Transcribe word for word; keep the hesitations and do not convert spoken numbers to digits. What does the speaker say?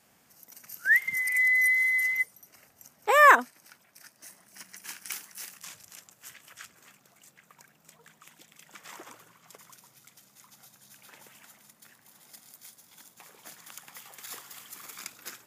Arrow.